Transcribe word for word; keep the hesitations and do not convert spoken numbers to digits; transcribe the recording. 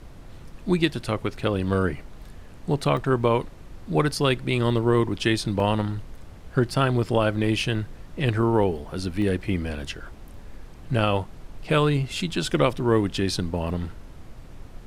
we get to talk with Kelly Murray. We'll talk to her about what it's like being on the road with Jason Bonham, her time with Live Nation, and her role as a V I P manager. Now, Kelly, she just got off the road with Jason Bonham.